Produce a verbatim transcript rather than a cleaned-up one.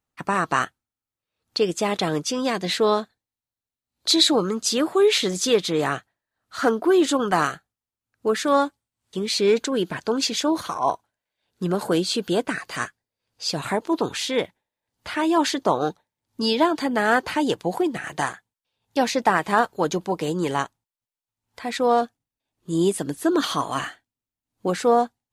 他爸爸。这个家长惊讶地说：这是我们结婚时的戒指呀，很贵重的。我说：平时注意把东西收好，你们回去别打他，小孩不懂事，他要是懂，你让他拿他也不会拿的，要是打他我就不给你了。他说：你怎么这么好啊？我说：